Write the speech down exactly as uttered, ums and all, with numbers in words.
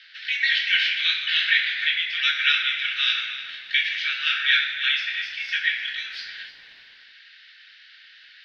Primește ajutorul șurec primitul la Grand Little Harry, căci ușa Harry acum este deschisă pentru toți.